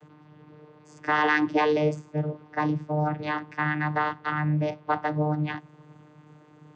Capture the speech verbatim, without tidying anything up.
Scala anche all'estero: California, Canada, Ande, Patagonia.